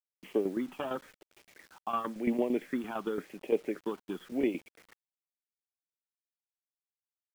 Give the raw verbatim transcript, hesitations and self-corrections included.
for retest. Um, we want to see how those statistics look this week.